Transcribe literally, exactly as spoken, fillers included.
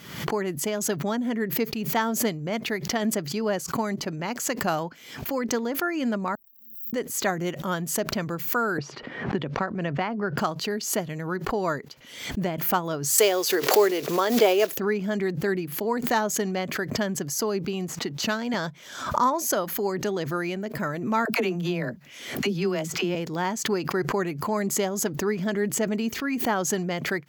Reported sales of one hundred fifty thousand metric tons of U S corn to Mexico for delivery in the market that started on September first, the Department of Agriculture said in a report. That follows sales reported Monday of three hundred thirty-four thousand metric tons of soybeans to China, also for delivery in the current marketing year. The U S D A last week reported corn sales of three hundred seventy-three thousand metric